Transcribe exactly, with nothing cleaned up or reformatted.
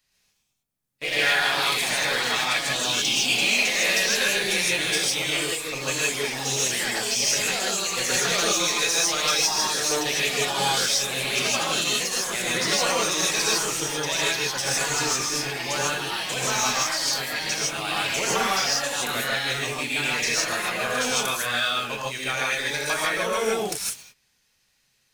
Around, you got